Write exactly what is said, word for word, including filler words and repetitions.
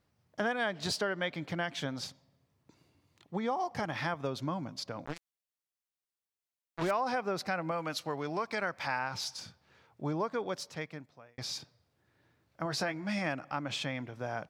And then I just started making connections. We all kind of have those moments, don't we? We all have those kind of moments where we look at our past, we look at what's taken place, and we're saying, man, I'm ashamed of that.